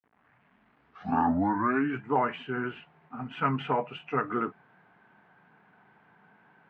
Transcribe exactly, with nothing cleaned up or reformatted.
There were raised voices and some sort of struggle.